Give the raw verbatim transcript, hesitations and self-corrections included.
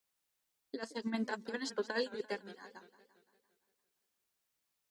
La segmentación es total y determinada.